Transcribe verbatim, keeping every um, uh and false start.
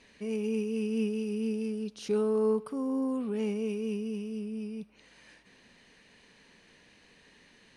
Chokure